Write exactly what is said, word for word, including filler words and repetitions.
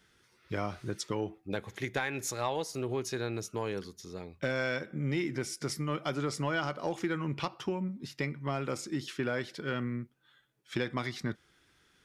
Ja, let's go. Und da fliegt deins raus und du holst dir dann das Neue sozusagen. Äh, nee, das, das Neue, also das Neue hat auch wieder nur einen Pappturm. Ich denke mal, dass ich vielleicht, ähm, vielleicht mache ich eine